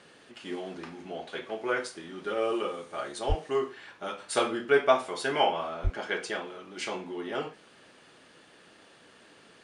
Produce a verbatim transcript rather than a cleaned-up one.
et qui ont des mouvements très complexes, des yodels euh, par exemple, euh, ça ne lui plaît pas forcément à un chrétien, le, le chant grégorien.